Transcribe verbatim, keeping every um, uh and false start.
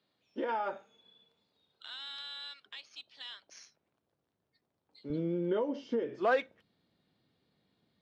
Yeah. Um, I see plants. No shit. Like.